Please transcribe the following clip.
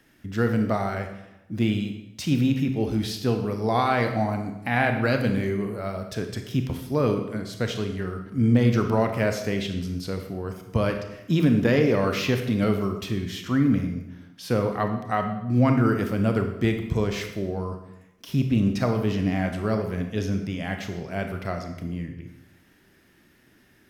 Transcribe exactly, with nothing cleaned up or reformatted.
driven by the T V people who still rely on ad revenue uh, to, to keep afloat, especially your major broadcast stations and so forth. But even they are shifting over to streaming. So I, I wonder if another big push for keeping television ads relevant isn't the actual advertising community.